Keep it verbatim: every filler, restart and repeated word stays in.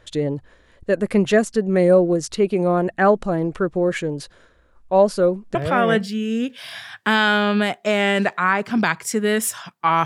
in that the congested mail was taking on alpine proportions. Also, apology. Um, and I come back to this off